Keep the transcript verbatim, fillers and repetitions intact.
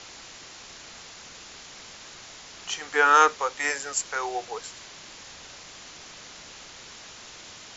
чемпионат по пензенской области